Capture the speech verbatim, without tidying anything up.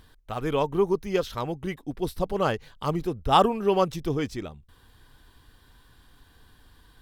তাদের অগ্রগতি আর সামগ্রিক উপস্থাপনায় আমি তো দারুণ রোমাঞ্চিত হয়েছিলাম।